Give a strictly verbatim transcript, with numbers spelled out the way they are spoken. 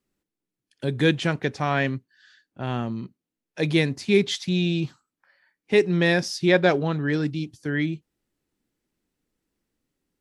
a good chunk of time. Um, again, T H T hit and miss. He had that one really deep three.